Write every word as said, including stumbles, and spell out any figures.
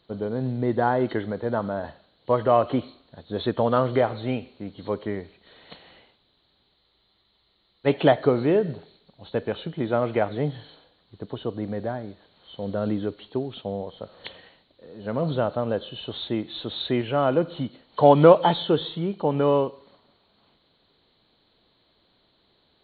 me donnait une médaille que je mettais dans ma poche de hockey. Elle disait, c'est ton ange gardien qui va que... Avec la COVID, on s'est aperçu que les anges gardiens n'étaient pas sur des médailles. Ils sont dans les hôpitaux. Sont... J'aimerais vous entendre là-dessus, sur ces, sur ces gens-là qui, qu'on a associés, qu'on a